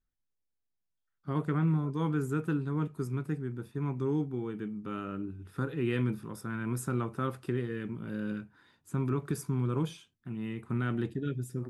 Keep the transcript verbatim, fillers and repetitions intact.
هو كمان موضوع بالذات اللي هو الكوزماتيك بيبقى فيه مضروب، وبيبقى الفرق جامد في الأسعار. يعني مثلا لو تعرف كري... آه، سان بلوك اسمه لاروش، يعني كنا قبل كده بس